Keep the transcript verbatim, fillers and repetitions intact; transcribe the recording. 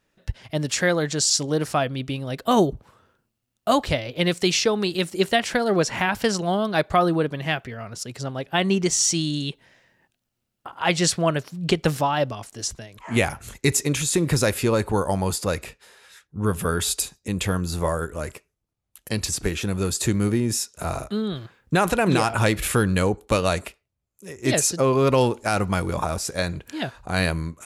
And the trailer just solidified me being like, oh, okay. And if they show me, if if that trailer was half as long, I probably would have been happier, honestly, because I'm like, I need to see, I just want to get the vibe off this thing. Yeah. It's interesting because I feel like we're almost like reversed in terms of our like anticipation of those two movies. Uh, mm. Not that I'm not yeah. hyped for Nope, but like it's yeah, a, a little out of my wheelhouse, and yeah. I am